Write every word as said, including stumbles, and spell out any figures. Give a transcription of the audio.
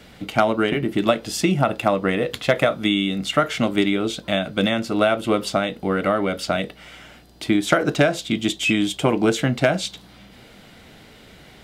Calibrated. If you'd like to see how to calibrate it, check out the instructional videos at Bonanza Labs website or at our website. To start the test, you just choose Total Glycerin Test.